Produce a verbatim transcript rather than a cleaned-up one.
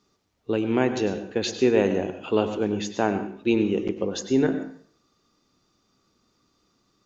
La imatge que es té d'ella a l'Afganistan, l'Índia i Palestina.